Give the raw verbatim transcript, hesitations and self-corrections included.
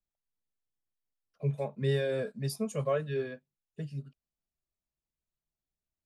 Je comprends. Mais, heu, mais sinon tu m'as parlé de